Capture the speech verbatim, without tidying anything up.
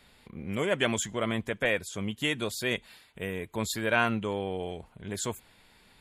Noi abbiamo sicuramente perso. Mi chiedo se, eh, considerando le sofferenze